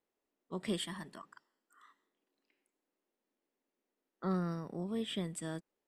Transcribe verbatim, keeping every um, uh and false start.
我可以选很多个。嗯，我会选择